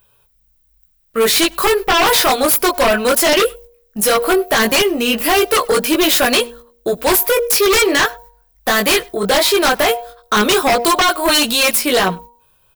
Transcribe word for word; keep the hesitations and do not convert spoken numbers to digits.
প্রশিক্ষণ পাওয়া সমস্ত কর্মচারী যখন তাদের নির্ধারিত অধিবেশনে উপস্থিত ছিলেন না, তাদের উদাসীনতায় আমি হতবাক হয়ে গিয়েছিলাম।